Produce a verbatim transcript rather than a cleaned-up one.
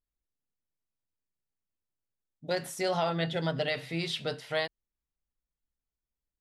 But still, How I Met Your Mother é fixe, but Friends.